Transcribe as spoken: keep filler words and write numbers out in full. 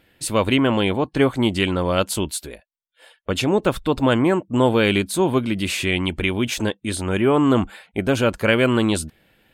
во время моего трехнедельного отсутствия. Почему-то в тот момент новое лицо, выглядящее непривычно изнуренным и даже откровенно нездоровым,